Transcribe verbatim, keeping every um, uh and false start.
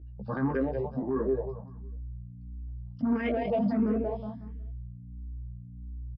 Vraiment, vraiment pour eux. Ouais, exactement.